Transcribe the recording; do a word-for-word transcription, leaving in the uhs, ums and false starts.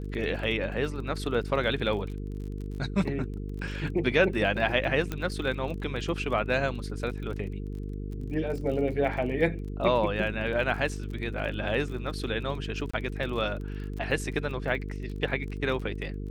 ك- هي... هيظلم نفسه اللي هيتفرج عليه في الاول. مم. بجد يعني هي... هيظلم نفسه لانه ممكن ما يشوفش بعدها مسلسلات حلوه تاني. دي الازمه اللي انا فيها حاليا. اه يعني انا حاسس بكده، اللي هيظلم نفسه لانه مش هيشوف حاجات حلوه، هيحس كده انه في حاجات كتير- في حاجات كتير قوي فايتاه.